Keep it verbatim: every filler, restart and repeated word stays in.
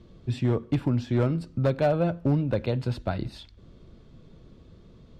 Posició i funcions de cada un d'aquests espais.